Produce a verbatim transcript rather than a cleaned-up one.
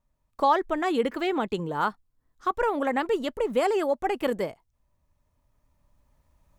கால் பண்ணா எடுக்கவே மாட்டீங்களா? அப்புறம் உங்கள நம்பி எப்படி வேலைய ஒப்படைக்கிறது?